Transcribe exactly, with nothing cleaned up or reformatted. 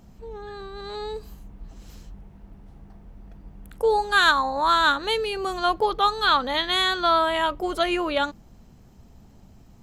กูเหงาอ่ะไม่มีมึงแล้วกูต้องเหงาแน่ๆเลยอ่ะกูจะอยู่ยัง